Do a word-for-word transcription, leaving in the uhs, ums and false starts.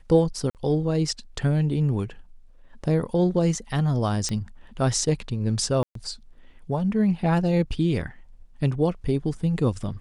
Thoughts are always turned inward. They are always analyzing, dissecting themselves, wondering how they appear and what people think of them.